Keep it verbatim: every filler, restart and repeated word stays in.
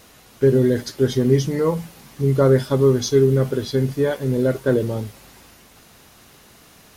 Pero el expresionismo nunca ha dejado de ser una presencia en el arte alemán.